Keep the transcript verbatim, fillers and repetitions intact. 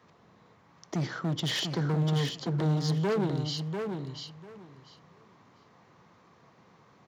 Ты хочешь, чтобы мы от тебя избавились?